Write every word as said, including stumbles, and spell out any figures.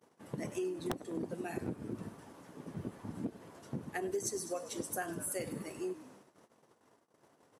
The angel told the man. And this is what your son said in the evening.